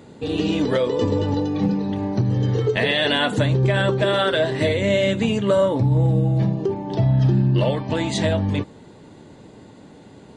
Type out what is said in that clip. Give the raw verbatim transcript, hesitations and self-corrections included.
Road, and I think I've got a heavy load. Lord, please help me.